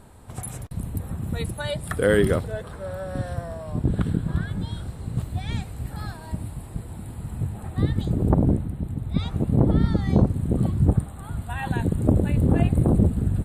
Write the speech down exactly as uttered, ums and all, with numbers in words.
Place, place. There you go. Good girl. Mommy, that's cause. Mommy, that's cause. Lila, place, place.